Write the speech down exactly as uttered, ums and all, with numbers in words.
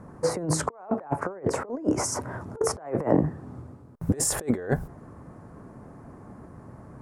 soon scrubbed after its release. Let's dive in. This figure